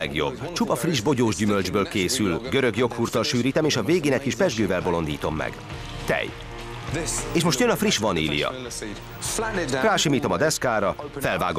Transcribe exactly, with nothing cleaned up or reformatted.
Legjobb. Csupa friss bogyós gyümölcsből készül, görög joghurttal sűrítem, és a végén egy kis pezsgővel bolondítom meg. Tej. És most jön a friss vanília. Rásimítom a deszkára, felvágom